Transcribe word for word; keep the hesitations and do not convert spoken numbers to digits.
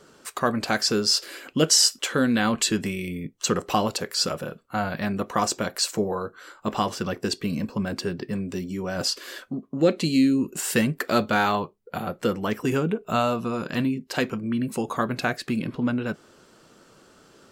carbon taxes. Let's turn now to the sort of politics of it uh, and the prospects for a policy like this being implemented in the U S. What do you think about uh, the likelihood of uh, any type of meaningful carbon tax being implemented at